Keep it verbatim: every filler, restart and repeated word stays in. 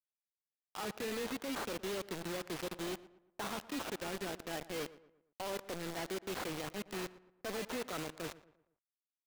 آسٹریلیویکل survey of India کے ذریعے تحقیق شدہ یادگار ہے اور تمل ناڈو کے سیاحوں کی توجہ کا مرکز